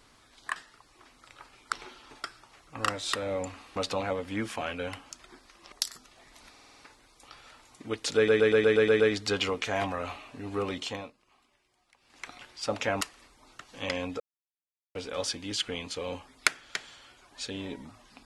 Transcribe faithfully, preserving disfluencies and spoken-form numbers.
Alright, so must don't have a viewfinder. With today's digital camera, you really can't. Some camera and there's an L C D screen, so so you